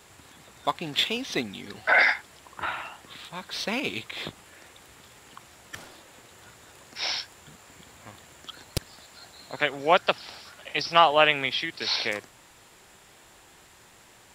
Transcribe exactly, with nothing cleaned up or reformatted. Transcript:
fucking chasing you. For fuck's sake. Okay, what the f- It's not letting me shoot this kid.